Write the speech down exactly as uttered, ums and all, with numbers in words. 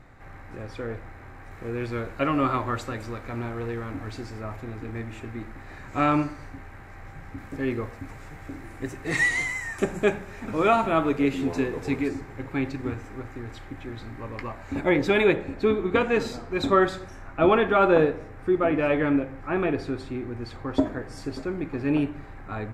Yeah, sorry. Yeah, there's a. I don't know how horse legs look. I'm not really around horses as often as I maybe should be. Um, there you go. It's well, we all have an obligation to, to get acquainted with, with the Earth's creatures and blah blah blah. All right. So anyway, so we've got this this horse. I want to draw the free body diagram that I might associate with this horse cart system, because any uh,